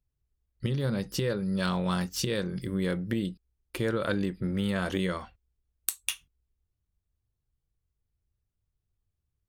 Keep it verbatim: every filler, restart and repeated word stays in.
Million acel nyaka wang acel i wi abic kelo alip mia aryo.